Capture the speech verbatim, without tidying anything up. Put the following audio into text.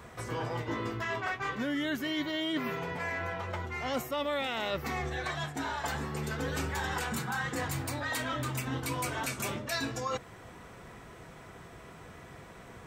New Year's Eve Eve on Summer Ave.